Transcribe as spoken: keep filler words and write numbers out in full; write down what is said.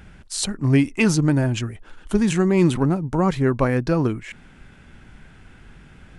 It certainly is a menagerie, for these remains were not brought here by a deluge.